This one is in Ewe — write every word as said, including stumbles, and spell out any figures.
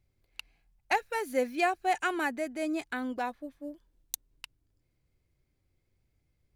Eƒe zevia ƒe amadede nye aŋgba ƒuƒu.